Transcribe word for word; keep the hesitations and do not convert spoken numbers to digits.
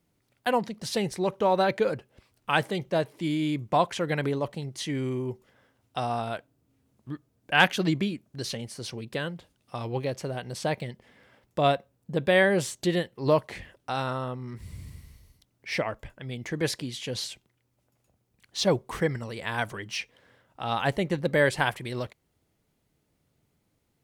I don't think the Saints looked all that good. I think that the Bucs are going to be looking to uh, actually beat the Saints this weekend. Uh, we'll get to that in a second. But the Bears didn't look um, sharp. I mean, Trubisky's just so criminally average. Uh, I think that the Bears have to be looking